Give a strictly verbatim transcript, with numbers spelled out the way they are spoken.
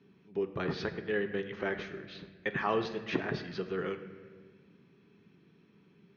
assembled by secondary manufacturers and housed in chassis of their own.